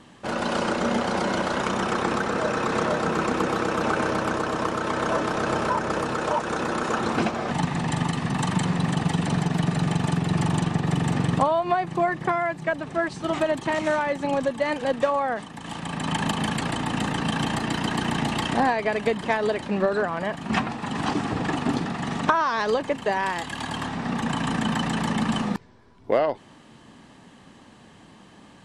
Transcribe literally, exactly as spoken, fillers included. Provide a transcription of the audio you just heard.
Oh, my poor car, it's got the first little bit of tenderizing with a dent in the door. Ah, I got a good catalytic converter on it. Ah, look at that. Wow.